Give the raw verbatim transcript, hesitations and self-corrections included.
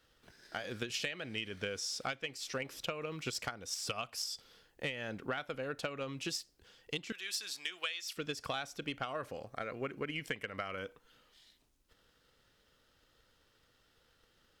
I, the Shaman needed this. I think Strength Totem just kind of sucks, and Wrath of Air Totem just introduces new ways for this class to be powerful. I don't, what, what are you thinking about it?